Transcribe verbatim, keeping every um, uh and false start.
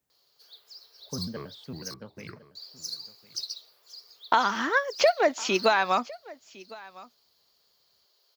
或者素人都会有。啊，这么奇怪吗？这么奇怪吗？